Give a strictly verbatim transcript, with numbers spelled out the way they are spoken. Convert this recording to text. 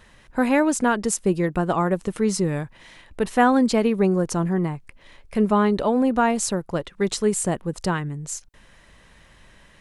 Her hair was not disfigured by the art of the friseur, but fell in jetty ringlets on her neck, confined only by a circlet richly set with diamonds.